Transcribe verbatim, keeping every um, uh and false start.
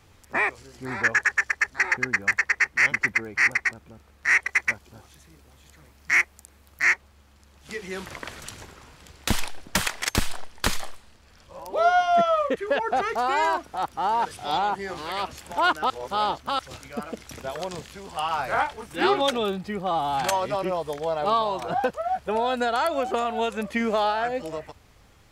Here we go. Here we go. Take a break. Left, left, left. Left, left. Watch his head. Watch his strike. Get him. Oh. Woo! Two more takes down. You gotta spawn on him. I gotta spawn that one. You got him? That one was too high. That, was that one wasn't too high. No, no, no. The one I was oh, on. The, the one that I was on wasn't too high. I pulled up